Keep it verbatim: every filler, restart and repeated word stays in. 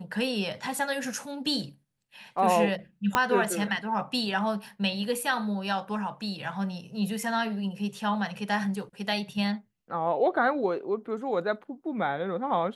你可以，它相当于是充币，就哦，是你花多少钱对对，买多少币，然后每一个项目要多少币，然后你你就相当于你可以挑嘛，你可以待很久，可以待一天。哦，我感觉我我比如说我在瀑布买那种，它好像